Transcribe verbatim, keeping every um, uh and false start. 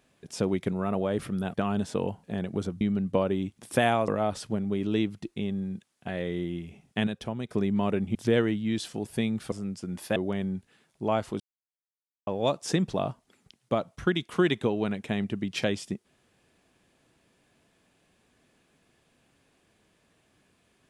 so we can run away from that dinosaur. And it was a human body. Thou for us when we lived in a anatomically modern, very useful thing for thousands and thou when life was a lot simpler, but pretty critical when it came to be chased in.